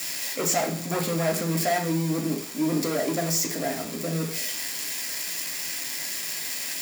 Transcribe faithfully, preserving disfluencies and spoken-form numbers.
It's like walking away from your family. You wouldn't, you wouldn't do that. You're going to stick around. You're going to